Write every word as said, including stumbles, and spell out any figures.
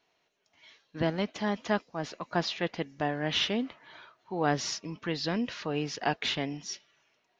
The later attack was orchestrated by Rashid, who was imprisoned for his actions.